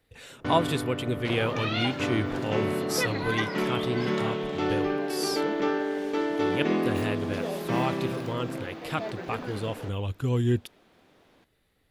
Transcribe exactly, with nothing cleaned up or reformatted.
I was just watching a video on YouTube of somebody cutting up belts. Yep, they had about five different ones and they cut the buckles off and they're like, oh yeah,